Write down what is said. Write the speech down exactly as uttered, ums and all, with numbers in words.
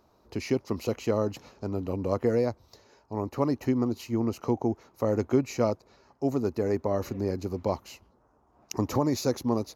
to shoot from six yards in the Dundalk area. And on twenty-two minutes, Jonas Coco fired a good shot over the Derry bar from the edge of the box. On twenty-six minutes,